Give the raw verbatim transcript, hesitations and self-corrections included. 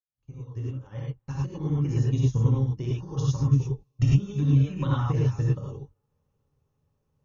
कि दिल बनाए ताकि तुम उनकी जिंदगी सुनो, देखो और समझो, दीनी दुनिया की मनाफे हासिल करो।